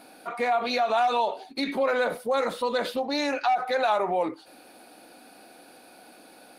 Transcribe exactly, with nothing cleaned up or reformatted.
que había dado y por el esfuerzo de subir a aquel árbol.